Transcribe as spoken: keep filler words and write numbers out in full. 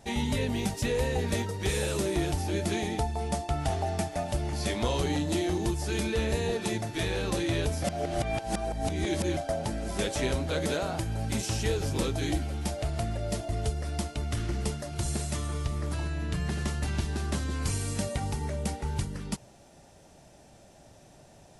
И метели белые цветы, зимой не уцелели белые цветы. Зачем тогда исчезла ты?